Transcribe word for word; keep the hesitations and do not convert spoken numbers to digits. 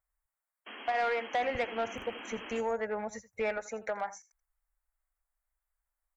Para orientar el diagnóstico positivo debemos estudiar los síntomas.